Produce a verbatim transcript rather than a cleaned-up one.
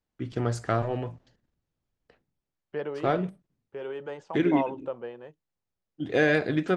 Pique mais calma, Peruíbe? sabe? Peruíbe é em São Paulo Peruíbe. também, né? É,